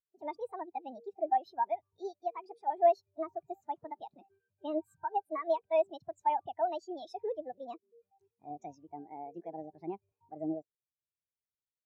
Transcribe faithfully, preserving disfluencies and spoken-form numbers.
Ty masz niesamowite wyniki w trójboju siłowym i je także przełożyłeś na sukces swoich podopiecznych. Więc powiedz nam, jak to jest mieć pod swoją opieką najsilniejszych ludzi w Lublinie. Cześć, witam. Dziękuję bardzo za zaproszenie. Bardzo miło